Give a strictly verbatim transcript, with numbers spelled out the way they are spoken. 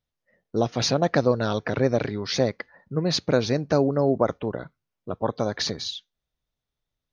La façana que dóna al carrer de Riu-sec només presenta una obertura, la porta d'accés.